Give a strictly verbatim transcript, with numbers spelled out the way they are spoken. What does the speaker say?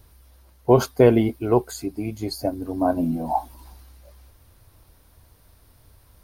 Poste li loksidiĝis en Rumanio.